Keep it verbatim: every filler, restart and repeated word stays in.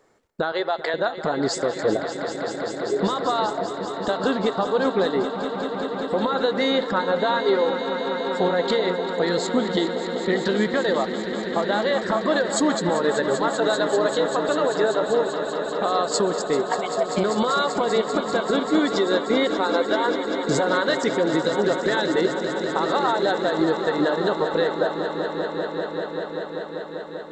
داغه باقاعده پرانیسته شولا ما په تقریر کې خبرې وکړلې خو ما د دې خاندان یو فورکه په یو سکول کې انټرویو کړی و او داغه خبرې سوچ مورې ده ما څه د فورکه پته نه وځي دا فور سوچ دی نو ما په دې تقریر کې چې د دې خاندان زنانه چې کوم دي زموږ خیال دی هغه اعلی تعلیم یافته دي نه په پرېږده